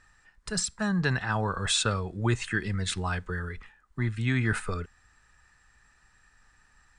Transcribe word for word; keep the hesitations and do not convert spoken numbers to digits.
To spend an hour or so with your image library, review your photos.